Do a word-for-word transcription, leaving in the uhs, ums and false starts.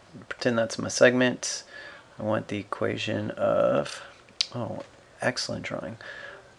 Pretend that's my segment. I want the equation of, oh, excellent drawing.